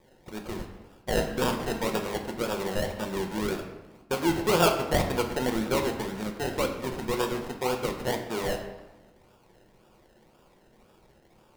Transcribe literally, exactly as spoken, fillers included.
because all down for butter and I'll put that over the whole thing to agree. But we still have to talk about some of these other things, and it's all like this is what other supports are talking to.